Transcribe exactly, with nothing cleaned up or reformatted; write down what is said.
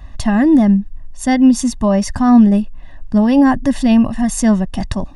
"Turn them," said Missus Boyce calmly, blowing out the flame of her silver kettle.